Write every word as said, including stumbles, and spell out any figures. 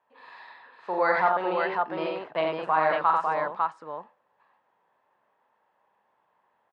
for helping me helping make Bankflyer possible. possible.